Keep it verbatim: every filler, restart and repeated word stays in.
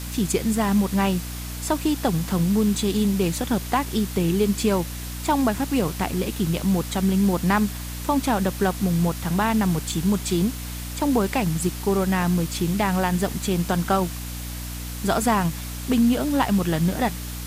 chỉ diễn ra một ngày sau khi Tổng thống Moon Jae-in đề xuất hợp tác y tế liên triều. Trong bài phát biểu tại lễ kỷ niệm một trăm lẻ một năm phong trào độc lập mùng một tháng ba năm một nghìn chín trăm mười chín, trong bối cảnh dịch Corona mười chín đang lan rộng trên toàn cầu. Rõ ràng, Bình Nhưỡng lại một lần nữa đặt